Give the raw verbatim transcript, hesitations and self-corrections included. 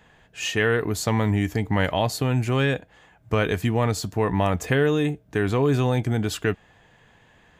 Share it with someone who you think might also enjoy it. But if you want to support monetarily, there's always a link in the description.